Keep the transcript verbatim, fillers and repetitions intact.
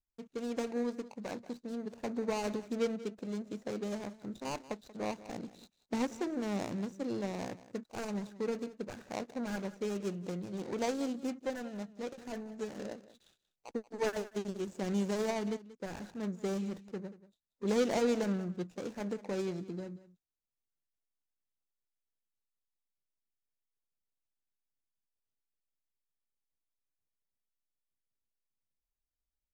قلتلي ده جوزك وبقالكوا سنين بتحبوا بعض وفي بنتك اللي انتي سايباها، فمش عارفة بصراحة يعني بحس ان الناس اللي بتبقى مشهورة دي بتبقى حياتهم عبثية جدا، يعني قليل جدا لما تلاقي حد كويس يعني زي عيلة أحمد زاهر كده، قليل قوي لما بتلاقي حد كويس بجد.